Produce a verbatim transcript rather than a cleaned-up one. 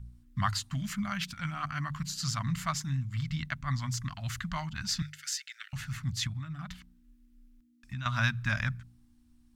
Magst du vielleicht äh, einmal kurz zusammenfassen, wie die App ansonsten aufgebaut ist und was sie genau für Funktionen hat? Innerhalb der App